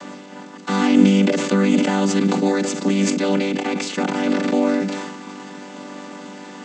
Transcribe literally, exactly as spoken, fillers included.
I need three thousand quartz, please donate extra, I'm poor.